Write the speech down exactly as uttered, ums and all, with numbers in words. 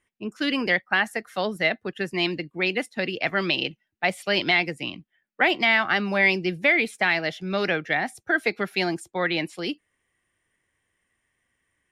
including their classic full zip, which was named the greatest hoodie ever made by Slate magazine. Right now, I'm wearing the very stylish Moto dress, perfect for feeling sporty and sleek.